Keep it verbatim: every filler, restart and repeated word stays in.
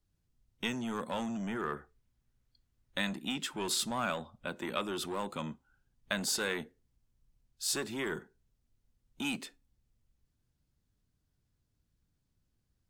in your own mirror, and each will smile at the other's welcome and say, "Sit here, eat."